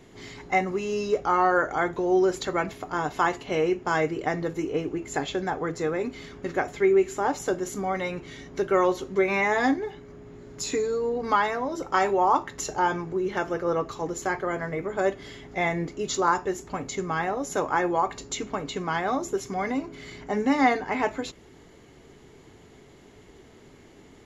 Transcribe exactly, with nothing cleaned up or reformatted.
And we are, our goal is to run uh, five K by the end of the eight week session that we're doing. We've got three weeks left. So this morning the girls ran two miles. I walked. Um, we have like a little cul-de-sac around our neighborhood, and each lap is zero point two miles. So I walked two point two miles this morning, and then I had